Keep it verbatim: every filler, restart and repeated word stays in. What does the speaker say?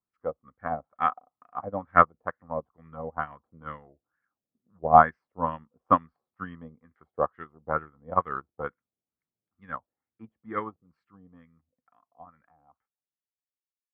discussed in the past, I, I don't have the technological know-how to know why from some streaming infrastructures are better than the others, but, you know, H B O has been streaming on an app